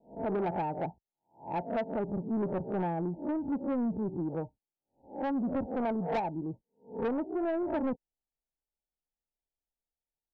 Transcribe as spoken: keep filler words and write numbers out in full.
della casa, accesso ai profili personali, semplice e intuitivo, fondi personalizzabili, connessione a internet